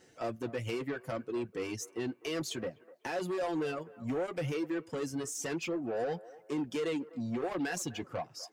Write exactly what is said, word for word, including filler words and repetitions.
of the behavior company based in Amsterdam. As we all know, your behavior plays an essential role in getting your message across.